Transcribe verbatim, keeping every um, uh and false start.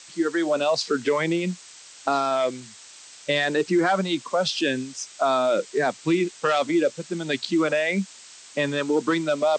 you everyone else for joining. Um, and if you have any questions, uh, yeah, please, for Alvita, put them in the Q and A, and then we'll bring them up